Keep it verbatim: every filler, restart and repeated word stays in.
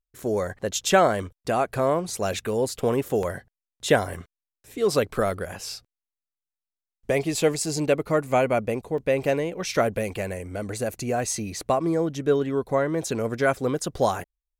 four. That's chime.com slash goals 24. Chime. Feels like progress. Banking services and debit card provided by Bancorp Bank N A or Stride Bank N A. Members F D I C. SpotMe eligibility requirements and overdraft limits apply.